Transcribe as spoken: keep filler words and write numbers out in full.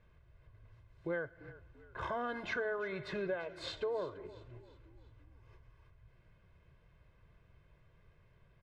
where, contrary to that story,